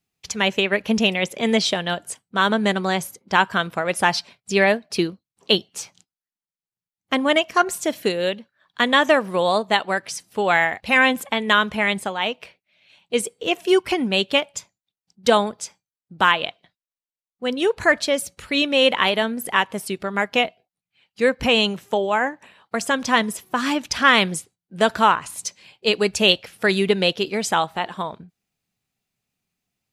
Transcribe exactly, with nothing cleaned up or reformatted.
to my favorite containers in the show notes, mamaminimalist.com forward slash zero two eight. And when it comes to food, another rule that works for parents and non-parents alike is if you can make it, don't buy it. When you purchase pre-made items at the supermarket, you're paying four or sometimes five times the cost it would take for you to make it yourself at home.